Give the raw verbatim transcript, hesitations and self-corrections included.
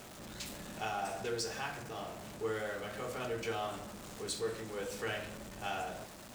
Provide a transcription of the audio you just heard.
Uh, there was a hackathon where my co-founder John was working with Frank uh,